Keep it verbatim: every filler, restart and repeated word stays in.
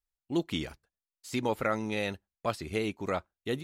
Lukijat: Simo Frangén, Pasi Heikura ja J